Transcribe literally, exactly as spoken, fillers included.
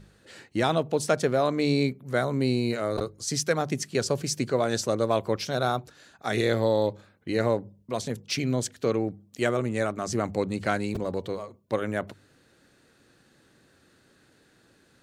Jano v podstate veľmi, veľmi systematicky a sofistikovane sledoval Kočnera a jeho, jeho vlastne činnosť, ktorú ja veľmi nerad nazývam podnikaním, lebo to pre mňa